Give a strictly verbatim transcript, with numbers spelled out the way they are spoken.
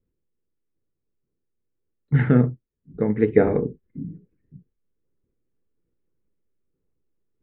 Complicado.